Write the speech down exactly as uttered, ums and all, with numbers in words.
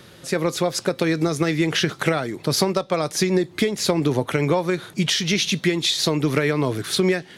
Stacja wrocławska to jedna z największych kraju. To sąd apelacyjny, pięć sądów okręgowych i trzydzieści pięć sądów rejonowych. W sumie